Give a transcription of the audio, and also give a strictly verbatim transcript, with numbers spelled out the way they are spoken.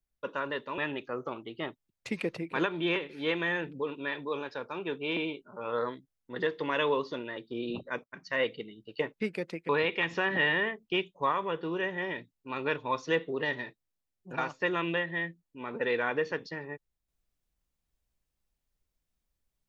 बता देता हूँ, मैं निकलता हूँ, ठीक है। ठीक है ठीक है। मतलब ये ये मैं बोल मैं बोलना चाहता हूँ क्योंकि अ, मुझे तुम्हारा वो सुनना है कि अ- अच्छा है कि नहीं, ठीक है। ठीक है ठीक है। तो एक ऐसा है कि ख्वाब अधूरे हैं मगर हौसले पूरे हैं, वाह। रास्ते लंबे हैं मगर इरादे सच्चे हैं।